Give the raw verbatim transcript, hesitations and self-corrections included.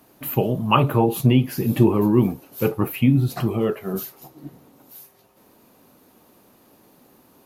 Spiteful, Michael sneaks into her room, but refuses to hurt her.